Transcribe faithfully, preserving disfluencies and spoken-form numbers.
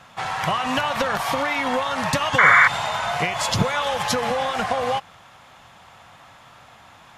Another three-run double. It's twelve to one Hawaii.